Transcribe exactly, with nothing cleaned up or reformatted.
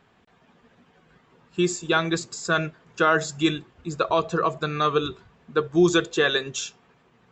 His youngest son, Charles Gill, is the author of the novel "The Boozer Challenge".